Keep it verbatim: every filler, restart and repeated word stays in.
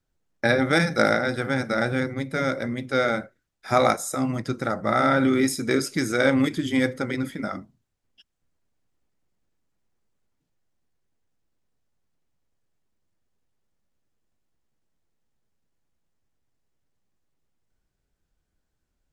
É verdade, é verdade. É muita, é muita ralação, muito trabalho e, se Deus quiser, muito dinheiro também no final.